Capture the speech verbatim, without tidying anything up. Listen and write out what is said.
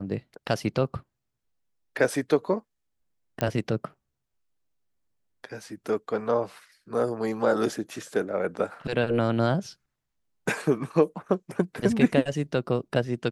¿Dónde? Casi toco, Casi toco, casi toco. casi toco, no, no es muy malo ese chiste, la verdad. Pero no, no das. No, no Es que entendí. casi toco, casi toco